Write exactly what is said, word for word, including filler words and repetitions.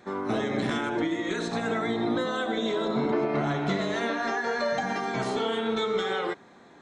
I'm happiest entering Marion. I guess I'm the Marion.